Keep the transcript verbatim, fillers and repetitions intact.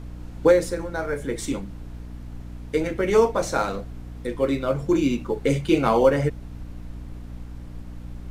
puede ser una reflexión. En el periodo pasado, el coordinador jurídico es quien ahora es el